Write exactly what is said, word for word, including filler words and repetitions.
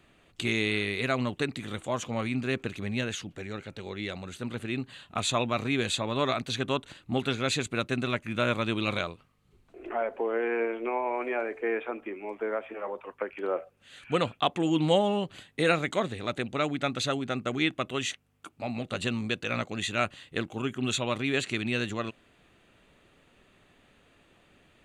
que era un autèntic reforç com a vindre perquè venia de superior categoria. Ens estem referint a Salva Ribes. Salvador, antes que tot, moltes gràcies per atendre la crida de Ràdio Vila-real. Eh, pues no n'hi ha de què, Santi. Moltes gràcies a vosaltres per cridar. Bueno, ha plogut molt, era, recorde, la temporada vuitanta-set vuitanta-vuit, per tots, molta gent veterana coneixerà el currículum de Salva Ribes, que venia de jugar